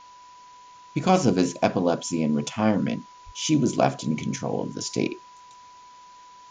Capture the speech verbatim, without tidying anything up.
Because of his epilepsy and retirement, she was left in control of the state.